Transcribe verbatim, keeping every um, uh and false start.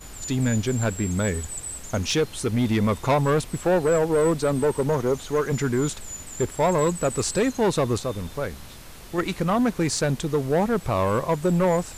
steam engine had been made, and ships the medium of commerce before railroads and locomotives were introduced, it followed that the staples of the Southern Plains were economically sent to the water power of the North